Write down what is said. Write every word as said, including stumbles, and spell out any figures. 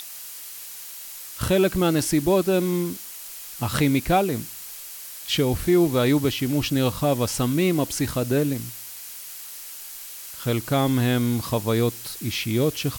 חלק מהנסיבות הם הכימיקלים שהופיעו והיו בשימוש נרחב, הסמים הפסיכדליים. חלקם הם חוויות אישיות שחוויות.